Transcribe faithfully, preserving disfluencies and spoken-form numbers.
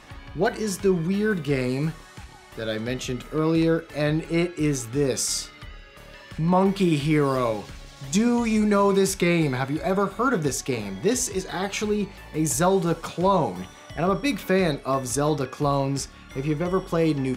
What is the weird game that I mentioned earlier? And it is this. Monkey Hero. Do you know this game? Have you ever heard of this game? This is actually a Zelda clone. And I'm a big fan of Zelda clones. If you've ever played New